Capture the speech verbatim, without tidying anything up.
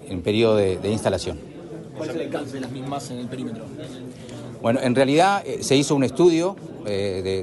en periodo de, de instalación. ¿Cuál es el alcance de las mismas en el perímetro? Bueno, en realidad eh, se hizo un estudio eh, de